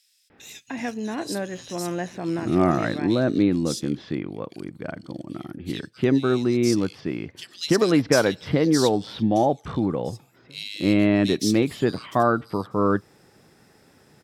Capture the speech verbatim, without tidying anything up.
I have not noticed one unless I'm not All doing it right, right. let me look and see what we've got going on here. Kimberly, let's see. Kimberly's got a ten-year-old small poodle, and it makes it hard for her